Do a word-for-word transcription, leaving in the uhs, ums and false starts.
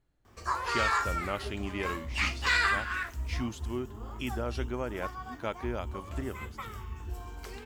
Часто наши неверующие сердца чувствуют и даже говорят, как Иаков в древности.